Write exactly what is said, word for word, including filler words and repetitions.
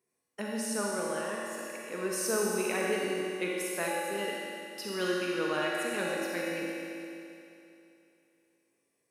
It was so relaxing. It was so we I didn't expect it to really be relaxing. I was expecting